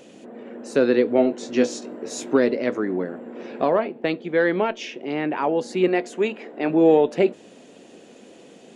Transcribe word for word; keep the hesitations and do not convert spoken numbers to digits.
so that it won't just spread everywhere. All right, thank you very much, and I will see you next week, and we'll take